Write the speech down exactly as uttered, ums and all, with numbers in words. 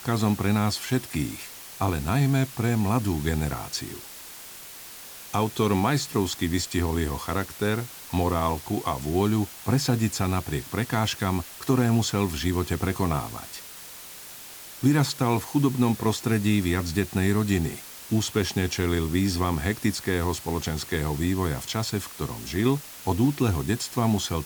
odkazom pre nás všetkých, ale najmä pre mladú generáciu. Autor majstrovsky vystihol jeho charakter, morálku a vôľu presadiť sa napriek prekážkam, ktoré musel v živote prekonávať. Vyrastal v chudobnom prostredí viacdetnej rodiny, úspešne čelil výzvam hektického spoločenského vývoja v čase, v ktorom žil, od útleho detstva musel